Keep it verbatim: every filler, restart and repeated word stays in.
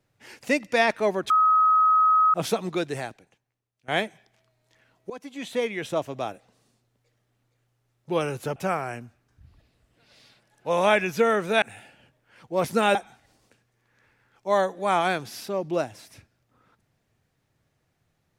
Think back over of something good that happened, all right? What did you say to yourself about it? Well, it's up time. Well, I deserve that. Well, it's not. Or, wow, I am so blessed.